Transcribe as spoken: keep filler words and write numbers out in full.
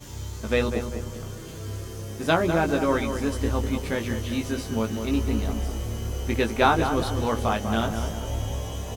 Available. Desiring God dot org exists to help you treasure Jesus more than anything else, because God is most glorified in us,